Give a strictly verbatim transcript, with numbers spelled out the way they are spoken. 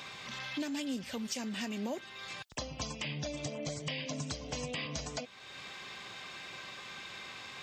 năm hai nghìn không trăm hai mươi mốt.